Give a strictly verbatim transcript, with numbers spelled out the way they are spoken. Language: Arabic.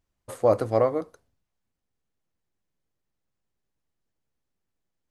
في وقت فراغك؟